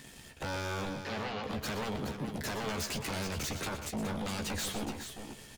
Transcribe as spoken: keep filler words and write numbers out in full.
Karlovarský kraj například má těch